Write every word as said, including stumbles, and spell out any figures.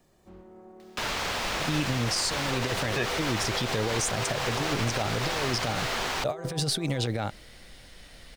eaten so many different foods to keep their waistlines tight. The gluten's gone, the dairy's gone, the artificial sweeteners are gone.